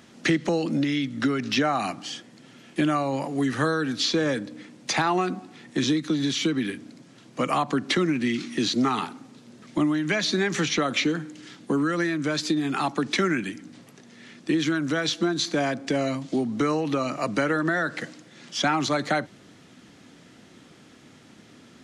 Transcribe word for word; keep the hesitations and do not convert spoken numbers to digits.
People need good jobs. You know, we've heard it said, talent is equally distributed, but opportunity is not. When we invest in infrastructure, we're really investing in opportunity. These are investments that uh, will build a, a better America. Sounds like I...